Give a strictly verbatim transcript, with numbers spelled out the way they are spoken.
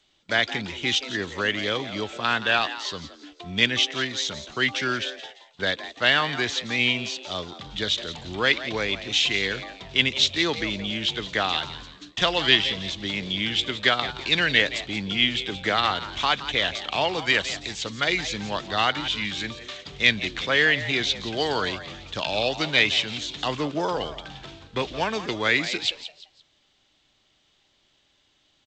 back in the history of radio, you'll find out some ministries, some preachers that found this means of just a great way to share, and it's still being used of God. Television is being used of God. The internet's being used of God. Podcast, all of this. It's amazing what God is using in declaring his glory to all the nations of the world. But one of the ways it's